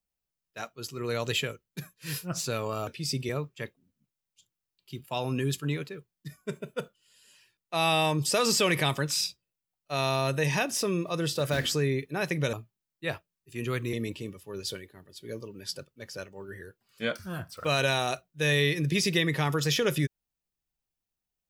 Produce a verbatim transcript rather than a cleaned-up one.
that was literally all they showed. So uh, P C Geo, check, keep following news for Neo two. um, so that was a Sony conference. Uh, they had some other stuff actually. Now I think about it. Yeah. If you enjoyed Gaming came before the Sony conference, we got a little mixed up, mixed out of order here. Yeah. That's right. But uh, they, in the P C Gaming conference, they showed a few.